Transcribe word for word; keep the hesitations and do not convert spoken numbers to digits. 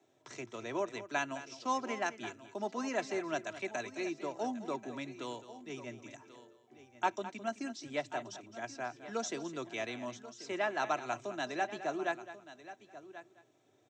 Objeto de borde plano sobre la piel, como pudiera ser una tarjeta de crédito o un documento de identidad. A continuación, si ya estamos en casa, lo segundo que haremos será lavar la zona de la picadura